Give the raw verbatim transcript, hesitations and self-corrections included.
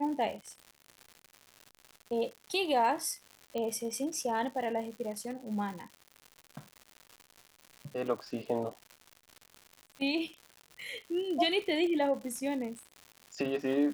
pregunta es, eh, ¿qué gas es esencial para la respiración humana? El oxígeno. Sí, yo ni te dije las opciones. Sí, sí,